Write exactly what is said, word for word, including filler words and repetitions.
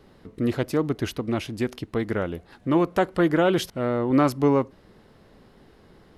Не хотел бы ты, чтобы наши детки поиграли? Но вот так поиграли, что э, у нас было